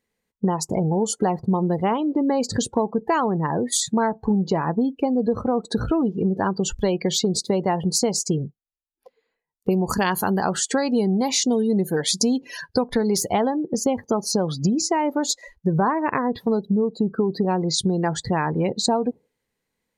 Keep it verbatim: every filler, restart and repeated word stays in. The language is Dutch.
Naast Engels blijft Mandarijn de meest gesproken taal in huis, maar Punjabi kende de grootste groei in het aantal sprekers sinds tweeduizend zestien. Demograaf aan de Australian National University, dokter Liz Allen, zegt dat zelfs die cijfers de ware aard van het multiculturalisme in Australië zouden